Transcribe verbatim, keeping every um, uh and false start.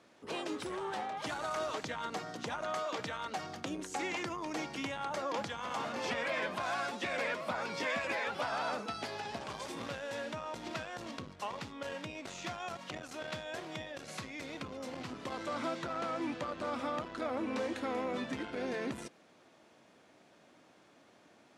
یارو جان یارو جان این سیرونی که یارو جان جرفان جرفان جرفان آمن آمن آمن ایشا که زنی سیرون پاتا hakan pata hakan men kandi bet